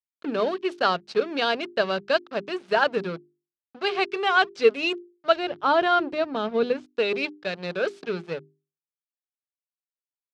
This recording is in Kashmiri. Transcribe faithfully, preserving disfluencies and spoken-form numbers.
نو حساب چھ میانہ توقع کھۄتہٕ زیادٕ رُت۔ بہٕ ہیٚکہٕ نہٕ اتھ جدید مگر آرام دہ ماحولس تعریف کرنہ رُس روٗزتھ۔